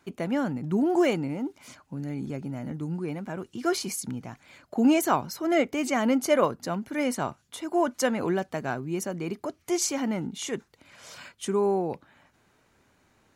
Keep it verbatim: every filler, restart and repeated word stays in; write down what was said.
있다면 농구에는 오늘 이야기 나눌 농구에는 바로 이것이 있습니다. 공에서 손을 떼지 않은 채로 점프를 해서 최고점에 올랐다가 위에서 내리꽂듯이 하는 슛. 주로